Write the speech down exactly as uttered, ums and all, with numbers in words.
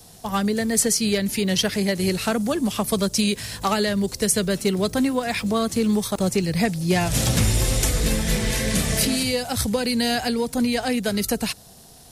عاملا أساسيا في نجاح هذه الحرب والمحافظة على مكتسبات الوطن وإحباط المخططات الإرهابية. في أخبارنا الوطنية أيضا افتتح